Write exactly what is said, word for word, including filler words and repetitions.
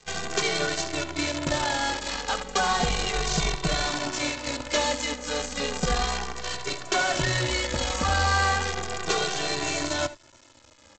Девочка бедна, а по ее щекам тихо катится слеза. И кто же виноват, кто же виноват?